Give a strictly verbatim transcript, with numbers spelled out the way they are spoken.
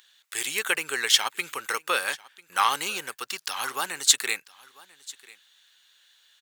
பெரிய கடைகள்ல ஷாப்பிங் பண்றப்ப நானே என்னை பத்தி தாழ்வா நினைச்சுக்கிறேன்.